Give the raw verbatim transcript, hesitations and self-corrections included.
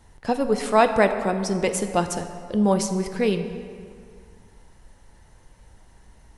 Cover with fried breadcrumbs and bits of butter and moisten with cream.